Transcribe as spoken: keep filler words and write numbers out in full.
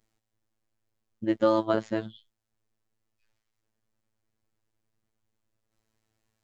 de todo para hacer.